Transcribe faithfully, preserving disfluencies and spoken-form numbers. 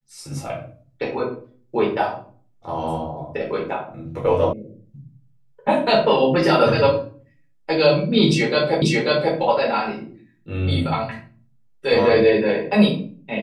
食材对，味味道，哦，对，味道。嗯，不够懂。嗯，我不晓得那个那个秘诀跟 p 秘诀跟 p e b b l 在哪里地嗯，方。对对哦，对对，那、你，哎，